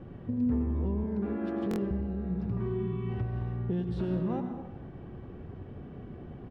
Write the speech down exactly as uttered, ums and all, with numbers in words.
It's a hot